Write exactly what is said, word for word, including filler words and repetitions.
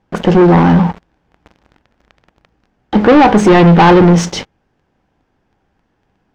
a little while. I grew up as the only violinist